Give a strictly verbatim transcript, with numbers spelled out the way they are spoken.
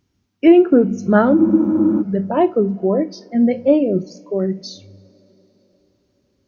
It includes Mount, the Picos Gorge, and the Ayos Gorge.